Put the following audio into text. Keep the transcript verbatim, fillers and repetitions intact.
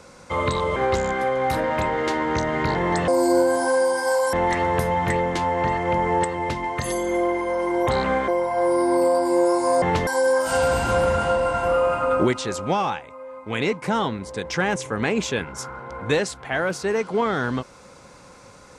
Which is why, when it comes to transformations, this parasitic worm